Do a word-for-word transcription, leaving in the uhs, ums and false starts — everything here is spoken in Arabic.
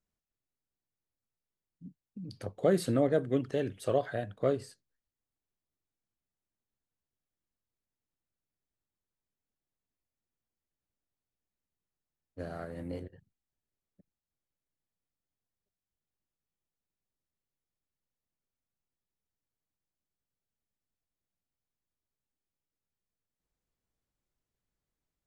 طب كويس ان هو جاب جون تالت بصراحة، يعني كويس. يعني